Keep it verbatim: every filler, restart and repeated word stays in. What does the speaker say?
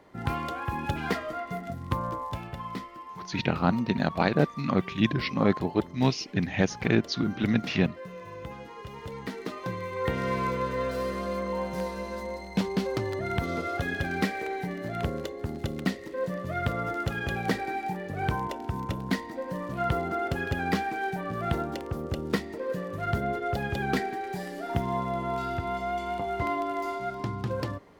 sich daran, den erweiterten euklidischen Algorithmus in Haskell zu implementieren.